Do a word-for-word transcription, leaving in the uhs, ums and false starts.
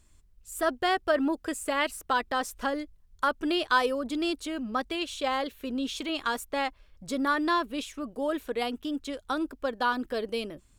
सब्भै प्रमुख सैर सपाटा स्थल अपने आयोजनें च मते शैल फिनिशरें आस्तै जनाना विश्व गोल्फ रैंकिंग च अंक प्रदान करदे न।